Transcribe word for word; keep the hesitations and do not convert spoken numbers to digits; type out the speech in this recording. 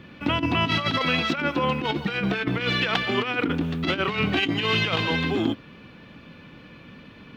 No, no, no ha comenzado, no te debes de apurar, pero el niño ya no pudo.